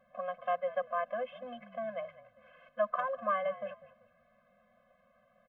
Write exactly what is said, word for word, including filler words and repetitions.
până stradă zăpadă și mix în rest. Local mai ales